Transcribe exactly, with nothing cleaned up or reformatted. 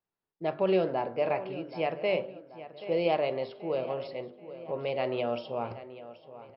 Napoleondar gerrak iritsi arte, suediarren esku egon zen Pomerania osoa.